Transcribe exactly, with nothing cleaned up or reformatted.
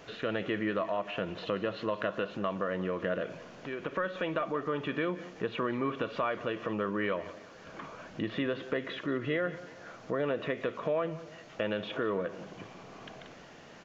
It's going to give you the options, so just look at this number and you'll get it. The first thing that we're going to do is to remove the side plate from the reel. You see this big screw here? We're going to take the coin and then screw it.